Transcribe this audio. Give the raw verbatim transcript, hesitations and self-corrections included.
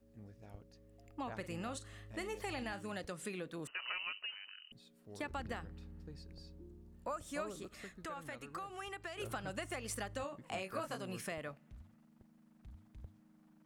Μα ο πετεινός δεν ήθελε να δούνε τον φίλο του και απαντά: «Όχι, όχι, το αφεντικό μου είναι περήφανο, δεν θέλει στρατό, εγώ θα τον υφέρω».